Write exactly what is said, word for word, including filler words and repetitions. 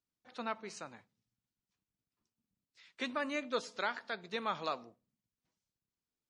Tak to napísané. Keď má niekto strach, tak kde má hlavu?